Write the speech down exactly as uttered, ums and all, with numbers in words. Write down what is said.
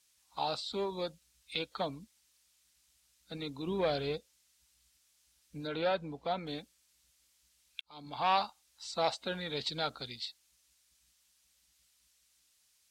આસોવદ એકમ અને ગુરુવારે નડિયાદ મુકામે આ મહાશાસ્ત્રની રચના કરી છે.